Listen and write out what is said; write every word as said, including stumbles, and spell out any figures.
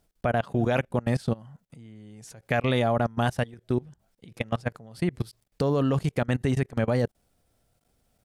para jugar con eso y sacarle ahora más a YouTube y que no sea como, sí, pues todo lógicamente dice que me vaya